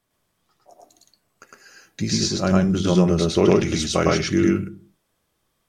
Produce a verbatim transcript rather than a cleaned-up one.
Dies ist ein besonders deutliches Beispiel